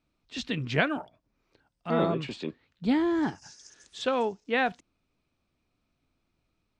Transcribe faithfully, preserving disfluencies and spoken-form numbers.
just in general. Oh, um, interesting. Yeah. So, yeah.